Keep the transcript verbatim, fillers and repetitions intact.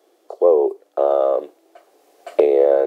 quote, um, and